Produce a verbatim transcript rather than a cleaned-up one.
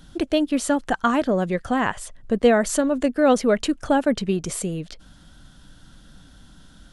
to think yourself the idol of your class, but there are some of the girls who are too clever to be deceived.